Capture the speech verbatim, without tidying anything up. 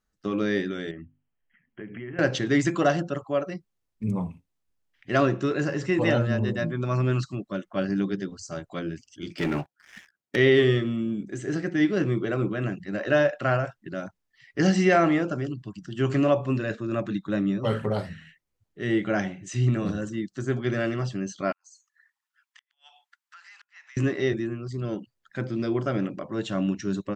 Todo lo de, lo de, del pibe era chévere. ¿Viste Coraje, Perro Cobarde? No, Era bonito. Es, es que ya, coraje ya, ya- ya no. entiendo más o menos como cuál, cuál es lo que te gustaba y cuál es el que no. Eh, es- esa que te digo es muy, era muy buena. Era, era rara. Era, esa sí daba miedo también un poquito. Yo creo que no la pondría después de una película de miedo. ¿Cuál coraje? Eh, Coraje. Sí, no, es No. así. Pues porque tiene animaciones raras. Disney, eh, Disney no, sino Cartoon Network también aprovechaba mucho eso